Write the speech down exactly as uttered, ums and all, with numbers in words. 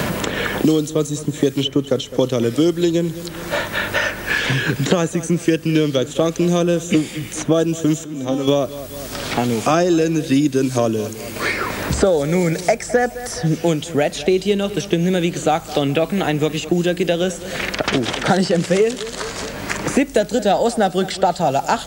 neunundzwanzigsten vierten Stuttgart Sporthalle Böblingen, dreißigsten vierten Nürnberg Frankenhalle, zweiten fünften Hannover Eilenriedenhalle. So, nun Accept und Red steht hier noch, das stimmt nicht mehr, wie gesagt, Don Dokken, ein wirklich guter Gitarrist, uh, kann ich empfehlen. siebter dritter Osnabrück Stadthalle,